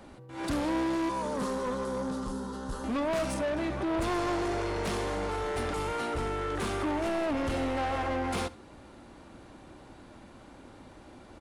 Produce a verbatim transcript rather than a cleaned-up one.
luokse